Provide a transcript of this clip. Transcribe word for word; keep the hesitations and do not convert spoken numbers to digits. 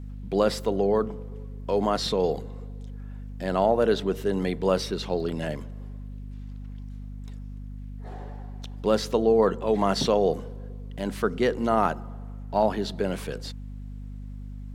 Bless the Lord, O my soul, and all that is within me, bless his holy name. Bless the Lord, O my soul, and forget not all his benefits,